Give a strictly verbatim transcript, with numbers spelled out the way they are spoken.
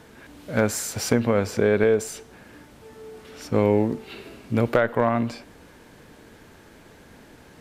as simple as it is. So no background,